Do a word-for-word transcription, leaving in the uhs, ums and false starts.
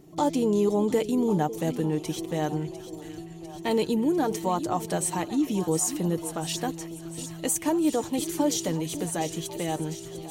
Ordinierung der Immunabwehr benötigt werden. Eine Immunantwort auf das H I-Virus findet zwar statt, es kann jedoch nicht vollständig beseitigt werden.